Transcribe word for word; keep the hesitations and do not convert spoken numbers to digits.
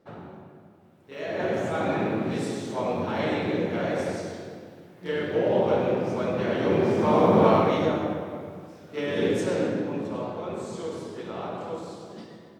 der empfangen ist vom Heiligen Geist, geboren von der Jungfrau Maria, gelitten unter Pontius Pilatus,